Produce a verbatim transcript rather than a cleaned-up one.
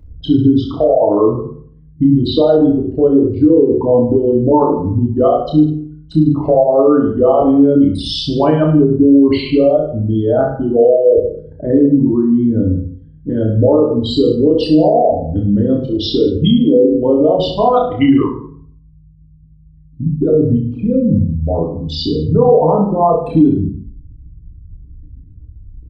to his car, he decided to play a joke on Billy Martin. He got to, to the car, he got in, he slammed the door shut, and he acted all angry, and, and Martin said, "What's wrong?" And Mantle said, "He won't let us hunt here." "You gotta be kidding," Martin said. "No, I'm not kidding."